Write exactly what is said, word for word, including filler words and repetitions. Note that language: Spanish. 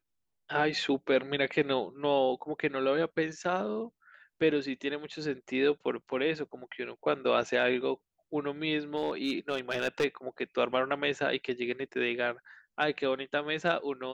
Ay, súper, mira que no, no, como que no lo había pensado, pero sí tiene mucho sentido por, por eso, como que uno cuando hace algo uno mismo y no, imagínate como que tú armar una mesa y que lleguen y te digan, ay, qué bonita mesa, uno